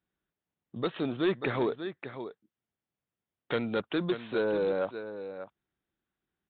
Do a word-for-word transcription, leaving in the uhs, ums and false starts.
بس بالنسبه لي الكهوة كان بتلبس آه،